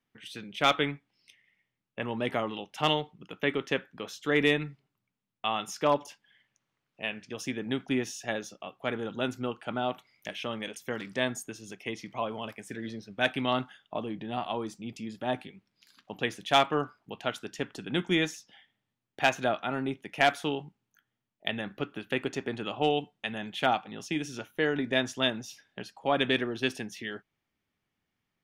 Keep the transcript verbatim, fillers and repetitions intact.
interested in chopping. Then we'll make our little tunnel with the phaco tip, go straight in on sculpt, and you'll see the nucleus has uh, quite a bit of lens milk come out. That's showing that it's fairly dense. This is a case you probably want to consider using some vacuum on, although you do not always need to use vacuum. We'll place the chopper, we'll touch the tip to the nucleus, pass it out underneath the capsule, and then put the phaco tip into the hole, and then chop. And you'll see this is a fairly dense lens. There's quite a bit of resistance here.